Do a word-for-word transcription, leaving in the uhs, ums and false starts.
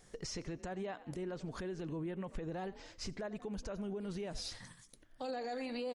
secretaria de las Mujeres del Gobierno Federal. Citlali, ¿cómo estás? Muy buenos días. Hola, Gaby, bien,